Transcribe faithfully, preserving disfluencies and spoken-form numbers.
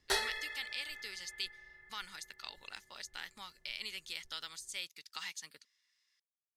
Mä tykkään erityisesti vanhoista kauhuleffoista, että mua eniten kiehtoo tämmöistä seitsemänkymmentä-kahdeksankymmentä